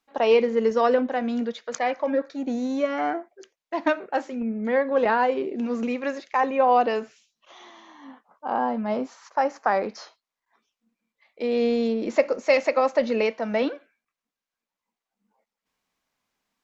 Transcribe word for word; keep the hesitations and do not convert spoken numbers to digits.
pra eles, eles olham pra mim do tipo assim, ai, como eu queria, assim, mergulhar e- nos livros e ficar ali horas. Ai, mas faz parte. E você gosta de ler também?